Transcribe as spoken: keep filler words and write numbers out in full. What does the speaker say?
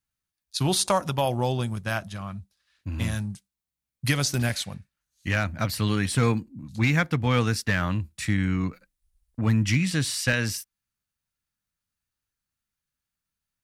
So we'll start the ball rolling with that, John, mm-hmm. and give us the next one. Yeah, absolutely. So we have to boil this down to when Jesus says